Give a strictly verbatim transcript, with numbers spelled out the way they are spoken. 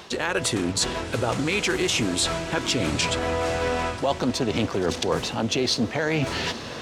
Attitudes about major issues have changed. Welcome to the Hinckley Report. I'm Jason Perry.